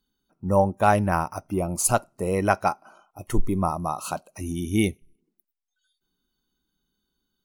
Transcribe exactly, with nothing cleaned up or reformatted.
นองกายนาอเปียงสักเตละกะอทุปิมามาขัดอหีฮี